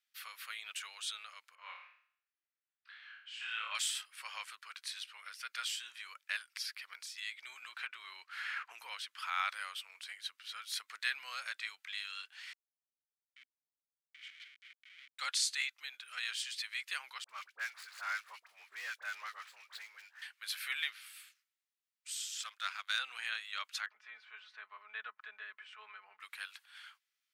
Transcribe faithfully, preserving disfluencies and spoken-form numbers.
for, for enogtyve år siden op og syede også for hoffet på det tidspunkt. Altså, der, der syede vi jo alt, kan man sige. Ikke? Nu, nu kan du jo... Hun går også i Prada og sådan nogle ting, så, så, så på den måde er det jo blevet godt statement, og jeg synes, det er vigtigt, at hun går smart på dansk design for at promovere Danmark og sådan nogle ting, men, men selvfølgelig, som der har været nu her i optakten til hendes fødselsdag, hvor netop den der episode med, hvor hun blev kaldt